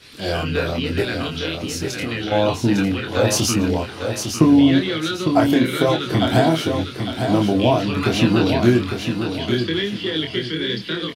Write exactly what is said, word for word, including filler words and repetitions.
And um, and then uh, sister-in-law, who, ex-sister-in-law, who I think felt compassion, number one, because she really did, because she really did.